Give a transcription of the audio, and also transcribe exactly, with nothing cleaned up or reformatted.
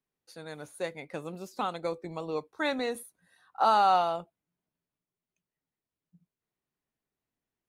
in a second because I'm just trying to go through my little premise. Uh,